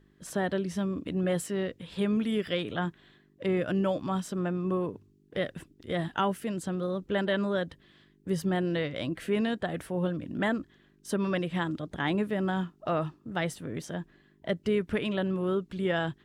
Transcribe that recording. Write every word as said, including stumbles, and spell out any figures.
så er der ligesom en masse hemmelige regler øh, og normer, som man må ja, ja, affinde sig med. Blandt andet, at hvis man øh, er en kvinde, der er et forhold med en mand, så må man ikke have andre drengevenner og vice versa. At det på en eller anden måde bliver